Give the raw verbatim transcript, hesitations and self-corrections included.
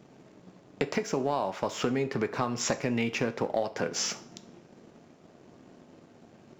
It takes a while for swimming to become second nature to otters.